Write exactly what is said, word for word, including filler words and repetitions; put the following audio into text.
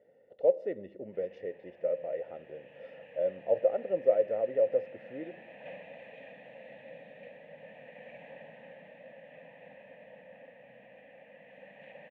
trotzdem nicht umweltschädlich dabei handeln. Ähm, auf der anderen Seite habe ich auch das Gefühl,